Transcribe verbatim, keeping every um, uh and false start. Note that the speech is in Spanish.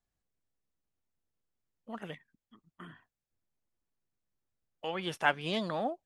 Órale. Oye, está bien, ¿no?